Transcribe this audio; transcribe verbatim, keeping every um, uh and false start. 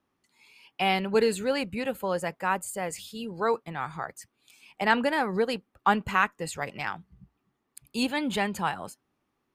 And what is really beautiful is that God says he wrote in our hearts. And I'm going to really unpack this right now. Even Gentiles,